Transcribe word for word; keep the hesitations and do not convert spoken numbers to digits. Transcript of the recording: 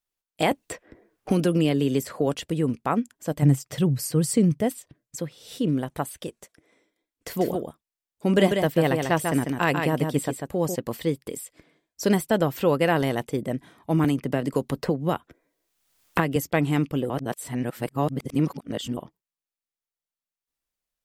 Ett. Hon drog ner Lillys shorts på jumpan så att hennes trosor syntes. Så himla taskigt. Två. Hon berättade för hela klassen att Agge hade kissat på sig på fritids. Så nästa dag frågade alla hela tiden om han inte behövde gå på toa. Agge sprang hem på lördags och fick av informationer.